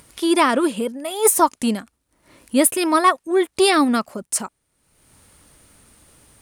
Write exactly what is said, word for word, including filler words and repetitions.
किराहरू हेर्नै सक्तिनँ। यसले मलाई उल्टी आउन खोज्छ।